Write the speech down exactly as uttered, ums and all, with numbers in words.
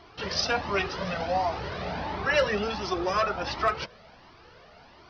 separates from their wall. Really loses a lot of the structure.